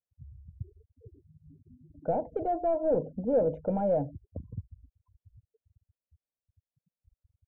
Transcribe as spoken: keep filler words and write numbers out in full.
Как тебя зовут, девочка моя?